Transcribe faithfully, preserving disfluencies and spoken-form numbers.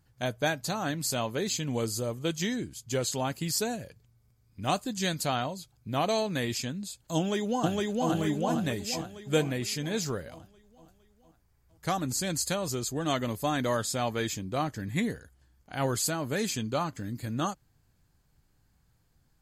At that time, salvation was of the Jews, just like he said. Not the Gentiles, not all nations, only one, only one, only one, one nation, only one, the nation Israel. Common sense tells us we're not going to find our salvation doctrine here. Our salvation doctrine cannot